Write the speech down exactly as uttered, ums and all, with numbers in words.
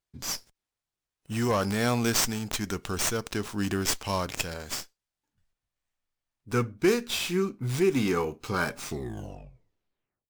You are now listening to the Perceptive Readers Podcast. The BitChute video platform.